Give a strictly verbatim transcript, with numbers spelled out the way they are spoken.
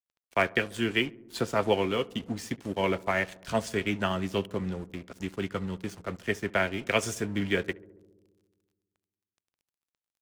faire perdurer ce savoir-là, puis aussi pouvoir le faire transférer dans les autres communautés. Parce que des fois, les communautés sont comme très séparées grâce à cette bibliothèque.